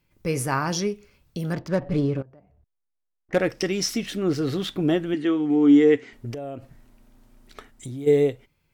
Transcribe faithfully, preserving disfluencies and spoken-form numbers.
pejzaži i mrtve prirode. Karakteristično za Zuzku Medvedovu je da je